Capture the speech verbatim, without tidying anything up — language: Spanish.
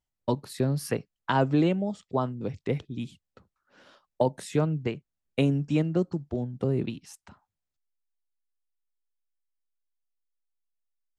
Opción C, hablemos cuando estés listo. Opción D, entiendo tu punto de vista.